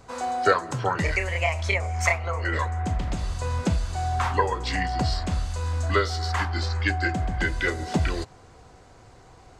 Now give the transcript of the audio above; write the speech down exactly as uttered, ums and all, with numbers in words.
family friend. The dude that got killed in Saint Louis. Yeah. Lord Jesus, bless us, get this, get that, that devil for doing.